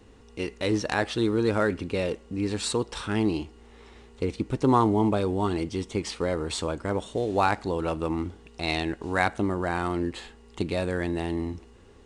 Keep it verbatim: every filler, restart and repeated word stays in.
it is actually really hard to get. These are so tiny that if you put them on one by one, it just takes forever. So I grab a whole whack load of them and wrap them around together, and then